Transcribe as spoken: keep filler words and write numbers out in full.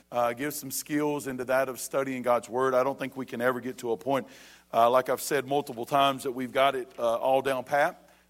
uh, give some skills into that of studying God's Word. I don't think we can ever get to a point, uh, like I've said multiple times, that we've got it uh, all down pat.